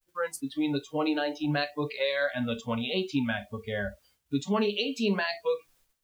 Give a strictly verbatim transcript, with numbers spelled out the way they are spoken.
difference between the twenty nineteen MacBook Air and the twenty eighteen MacBook Air. The twenty eighteen MacBook